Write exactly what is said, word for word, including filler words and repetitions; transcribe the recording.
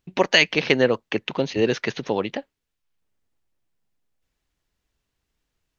importa de qué género que tú consideres que es tu favorita?